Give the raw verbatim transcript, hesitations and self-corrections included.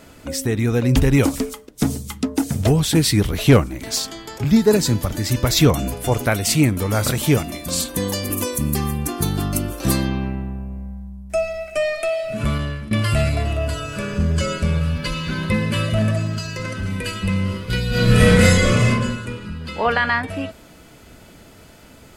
Ministerio del Interior. Voces y regiones. Líderes en participación, fortaleciendo las regiones. Hola Nancy.